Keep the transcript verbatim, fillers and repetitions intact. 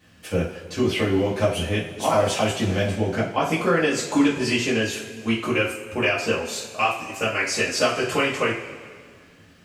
for two or three World Cups ahead as far I, as hosting the Men's World Cup? I think we're in as good a position as we could have put ourselves, after, if that makes sense. After twenty twenty,